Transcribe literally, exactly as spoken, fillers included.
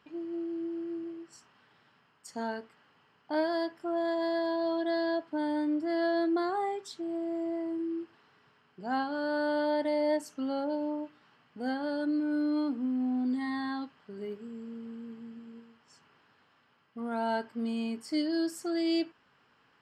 Tuck a cloud up under my chin. Goddess, blow the moon out, please. Rock me to sleep